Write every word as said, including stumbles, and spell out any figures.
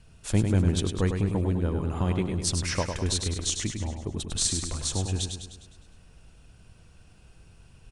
Faint memories of breaking a window and hiding in some shop to escape a street mob that was pursued by soldiers.